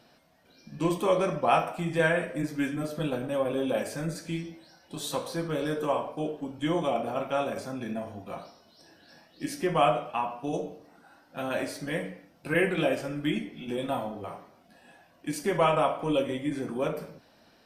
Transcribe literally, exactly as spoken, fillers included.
दोस्तों, अगर बात की जाए इस बिजनेस में लगने वाले लाइसेंस की, तो सबसे पहले तो आपको उद्योग आधार का लाइसेंस लेना होगा। इसके बाद आपको इसमें ट्रेड लाइसेंस भी लेना होगा। इसके बाद आपको लगेगी ज़रूरत